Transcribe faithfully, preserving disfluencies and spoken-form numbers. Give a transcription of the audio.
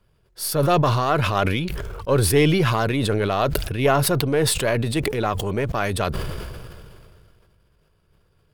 سدا بہار حارّی اور ذیلی حارّی جنگلات ریاست میں اسٹریٹجک علاقوں میں پائے جاتے ہیں۔